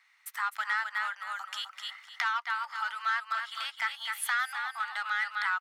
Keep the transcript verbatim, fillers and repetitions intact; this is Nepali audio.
स्थापना गर्नु अघि टापुहरूमा कहिलेकाहीँ सानो अन्डमान टापु